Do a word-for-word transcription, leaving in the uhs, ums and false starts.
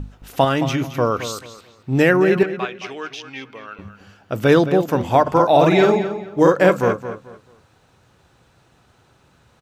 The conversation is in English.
Find You First, narrated by George Newbern. Available from Harper Audio, wherever